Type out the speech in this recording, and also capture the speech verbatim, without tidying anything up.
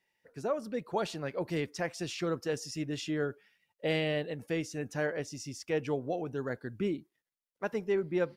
Because that was a big question. Like, okay, if Texas showed up to S E C this year and, and faced an entire S E C schedule, what would their record be? I think they would be a